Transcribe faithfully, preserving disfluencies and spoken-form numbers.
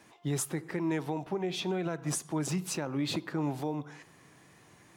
este când ne vom pune și noi la dispoziția Lui și când vom